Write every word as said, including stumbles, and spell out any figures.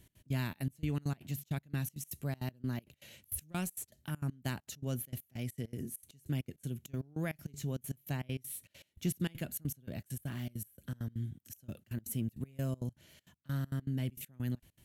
Yeah. And so you want to like just chuck a massive spread and like thrust um, that towards their faces. Just make it sort of directly towards the face. Just make up some sort of exercise um, so it kind of seems real. Um, maybe throw in like